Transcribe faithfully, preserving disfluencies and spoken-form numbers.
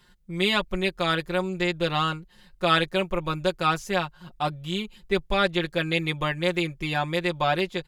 में अपने कार्यक्रम दे दुरान कार्यक्रम प्रबंधक आसेआ अग्गी ते भाजड़ा कन्नै निब्बड़ने दे इंतजामें दे बारे च